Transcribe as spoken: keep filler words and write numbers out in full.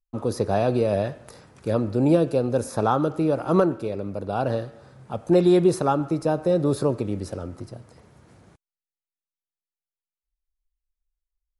हमको सिखाया गया है कि हम दुनिया के अंदर सलामती और अमन के अलंबरदार हैं, अपने लिए भी सलामती चाहते हैं, दूसरों के लिए भी सलामती चाहते हैं।